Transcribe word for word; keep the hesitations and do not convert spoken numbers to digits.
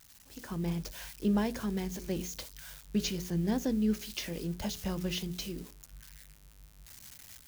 Comment in My Commands list, which is another new feature in TouchPal version two.